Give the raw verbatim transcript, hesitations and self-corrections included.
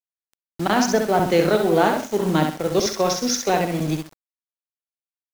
Mas de planta irregular format per dos cossos clarament diferenciats.